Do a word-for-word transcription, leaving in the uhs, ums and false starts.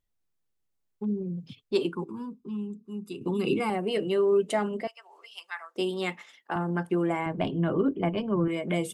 Ừm, chị cũng, ừm, ừm, chị cũng nghĩ là ví dụ như trong cái cái buổi hẹn hò đầu tiên nha, ờ, mặc dù là bạn nữ là cái người đề